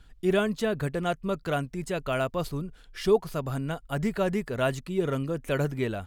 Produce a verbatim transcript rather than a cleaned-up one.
इराणच्या घटनात्मक क्रांतीच्या काळापासून शोकसभांना अधिकाधिक राजकीय रंग चढत गेला.